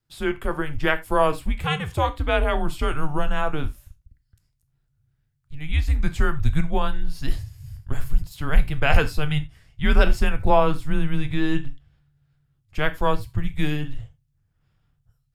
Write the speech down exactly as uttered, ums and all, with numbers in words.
episode covering Jack Frost, we kind of talked about how we're starting to run out of, you know, using the term the good ones in reference to Rankin Bass. I mean, Year Without a Santa Claus, really, really good. Jack Frost, pretty good.